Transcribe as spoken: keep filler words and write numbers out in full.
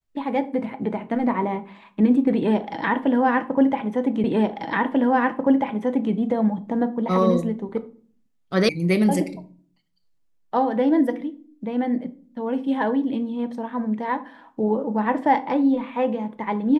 في حاجات بتح- بتعتمد على ان انت تبقي عارفه اللي هو عارفه كل التحديثات الجديده، عارفه اللي هو عارفه كل التحديثات الجديده ومهتمه بكل حاجه اه. نزلت وكده. اه ده يعني دايما ذاكري. طيب، اه دايما ذاكري، دايما اتطوري فيها قوي، لان هي بصراحه ممتعه. و- وعارفه اي حاجه هتتعلميها